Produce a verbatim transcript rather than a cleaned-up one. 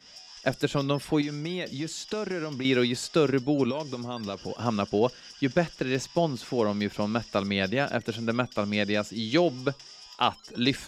Eftersom de får ju mer, ju större de blir och ju större bolag de handlar på, hamnar på, ju bättre respons får de ju från metalmedia, eftersom det är metalmedias jobb att lyfta